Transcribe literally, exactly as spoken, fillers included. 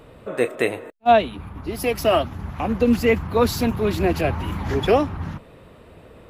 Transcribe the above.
देखते हैं। हाय जी शेख साहब, हम तुमसे एक क्वेश्चन पूछना चाहती हैं। पूछो।